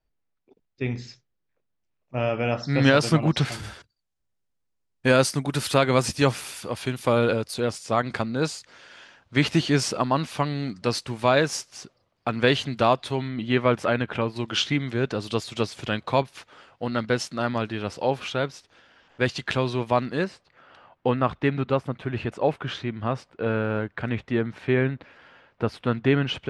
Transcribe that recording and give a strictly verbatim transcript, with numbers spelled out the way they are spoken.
Dings, äh, wäre das Hm, Ja, besser, wenn ist eine man das gute, kann. ja, ist eine gute Frage. Was ich dir auf, auf jeden Fall äh, zuerst sagen kann, ist, wichtig ist am Anfang, dass du weißt, an welchem Datum jeweils eine Klausur geschrieben wird, also dass du das für deinen Kopf und am besten einmal dir das aufschreibst, welche Klausur wann ist. Und nachdem du das natürlich jetzt aufgeschrieben hast, äh, kann ich dir empfehlen, dass du dann dementsprechend